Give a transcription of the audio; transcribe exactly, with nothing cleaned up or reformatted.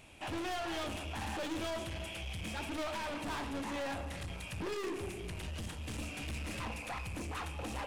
Delirium. So you know, that's a little advertisement here. Please.